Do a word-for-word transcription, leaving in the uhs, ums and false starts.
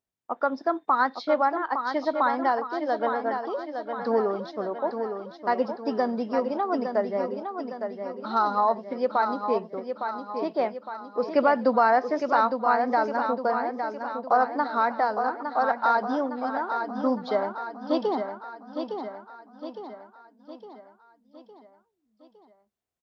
और कम से कम पाँच छह बार ना अच्छे से पानी डाल के रगड़ रगड़ के धो लो इन छोलों को, ताकि जितनी गंदगी होगी ना वो निकल जाएगी ना वो निकल जाएगी हाँ हाँ। और फिर ये पानी फेंक दो, ये पानी ठीक है। उसके बाद दोबारा से साफ पानी डालना कुकर में और अपना हाथ डालना और आधी उंगली ना डूब जाए, ठीक है ठीक है ठीक है ठीक है ठीक है।